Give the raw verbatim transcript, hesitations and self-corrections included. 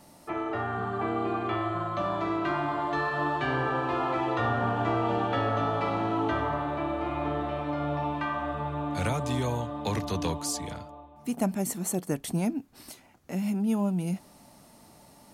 Radio Ortodoksja. Witam Państwa serdecznie. Miło mi